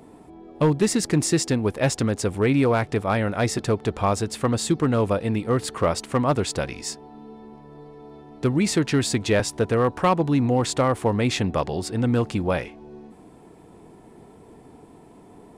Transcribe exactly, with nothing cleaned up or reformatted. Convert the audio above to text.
Oh, this is consistent with estimates of radioactive iron isotope deposits from a supernova in the Earth's crust from other studies. The researchers suggest that there are probably more star formation bubbles in the Milky Way.